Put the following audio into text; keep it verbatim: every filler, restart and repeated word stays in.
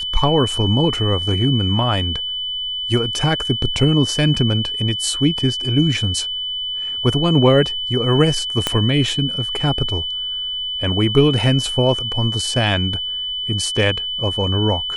most powerful motor of the human mind. You attack the paternal sentiment in its sweetest illusions. With one word, you arrest the formation of capital, and we build henceforth upon the sand instead of on a rock.